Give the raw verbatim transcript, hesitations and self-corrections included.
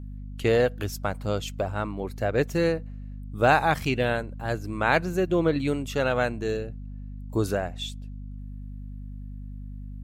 که قسمتاش به هم مرتبطه و اخیراً از مرز دو میلیون شنونده گذشت.